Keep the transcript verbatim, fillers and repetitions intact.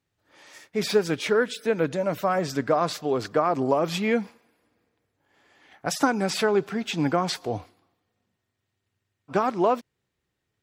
He says a church that identifies the gospel as God loves you, that's not necessarily preaching the gospel. God loves